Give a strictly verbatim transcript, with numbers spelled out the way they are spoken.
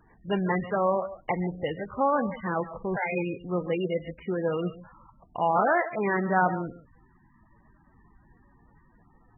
the mental and the physical and how closely right. related the two of those are. And um,